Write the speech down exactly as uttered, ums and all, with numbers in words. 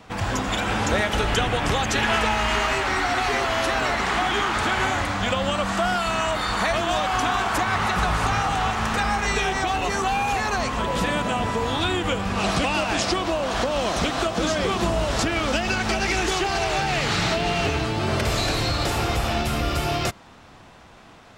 They have to double clutch it. Are you kidding? Are you kidding? You don't want to foul. Haywood oh. contact and the foul on Batty. Are you kidding? I cannot believe it. Picked Five, up his dribble. Four. Picked up his dribble. Two. They're not going to get a shot away.